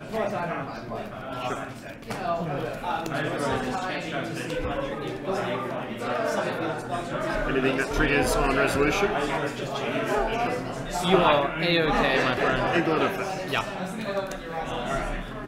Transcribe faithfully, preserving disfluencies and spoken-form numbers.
Of course, I don't know. You know, anything that triggers on resolution? You are A-OK, my friend. England effect. Yeah.